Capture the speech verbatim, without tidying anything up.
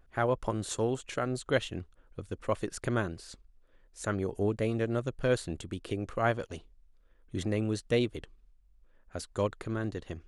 how upon Saul's transgression of the prophet's commands, Samuel ordained another person to be king privately, whose name was David, as God commanded him.